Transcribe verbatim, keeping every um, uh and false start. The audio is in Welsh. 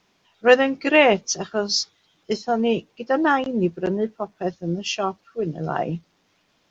Roedd e'n grêt achos aethon ni gyda nain i brynu popeth yn y siop fwy neu lai.